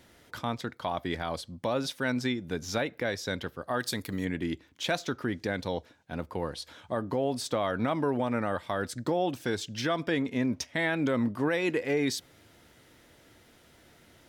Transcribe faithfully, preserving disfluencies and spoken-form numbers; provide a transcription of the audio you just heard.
Concert Coffee House, Buzz Frenzy, the Zeitgeist Center for Arts and Community, Chester Creek Dental, and of course, our gold star, number one in our hearts, Goldfish jumping in tandem, grade A.